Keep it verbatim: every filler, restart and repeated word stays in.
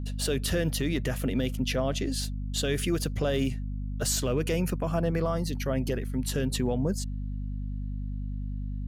So turn two, you're definitely making charges. So if you were to play a slower game for behind enemy lines and try and get it from turn two onwards,